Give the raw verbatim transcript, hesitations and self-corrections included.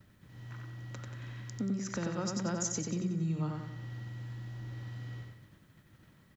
низкая ваз двадцать один нива